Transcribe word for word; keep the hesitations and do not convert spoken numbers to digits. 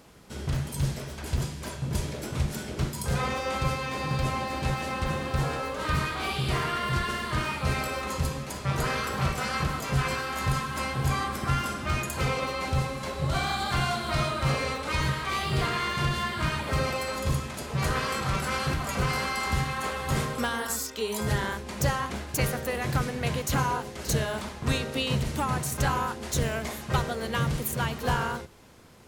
Taste of food, I come and make it harder. We beat the party starter, bubbling up, it's like lava.